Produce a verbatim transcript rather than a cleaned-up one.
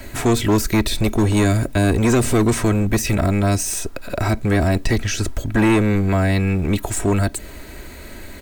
Bevor es losgeht, Nico hier. Äh, in dieser Folge von Bisschen anders hatten wir ein technisches Problem. Mein Mikrofon hat